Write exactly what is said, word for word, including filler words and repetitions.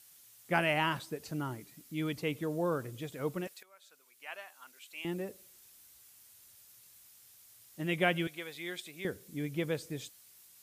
God, I ask that tonight you would take your word and just open it to us so that we get it, understand it. And that, God, you would give us ears to hear. You would give us this